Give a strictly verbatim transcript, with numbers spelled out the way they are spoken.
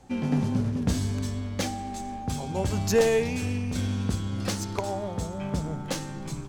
Another day is gone.